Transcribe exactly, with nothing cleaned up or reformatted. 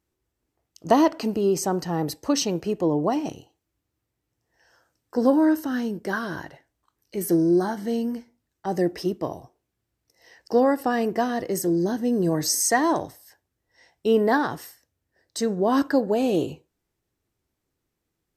that can be sometimes pushing people away. Glorifying God is loving other people. Glorifying God is loving yourself enough to walk away